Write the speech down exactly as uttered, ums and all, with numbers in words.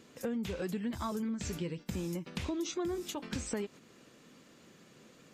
önce ödülün alınması gerektiğini, konuşmanın çok kısa